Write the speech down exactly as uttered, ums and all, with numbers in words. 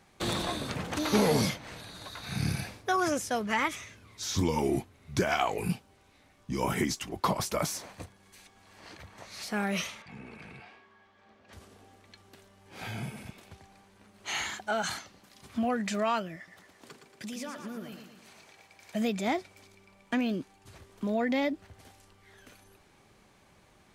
That wasn't so bad. Slow down. Your haste will cost us. Sorry. Ugh, more Draugr. But these aren't moving. Are they dead? I mean, more dead?